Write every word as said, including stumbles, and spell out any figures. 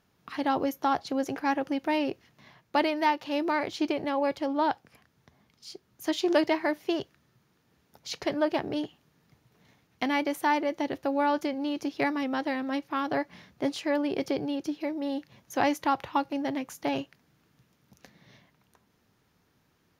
I'd always thought she was incredibly brave, but in that Kmart, she didn't know where to look. She, so she looked at her feet. She couldn't look at me. And I decided that if the world didn't need to hear my mother and my father, then surely it didn't need to hear me. So I stopped talking the next day.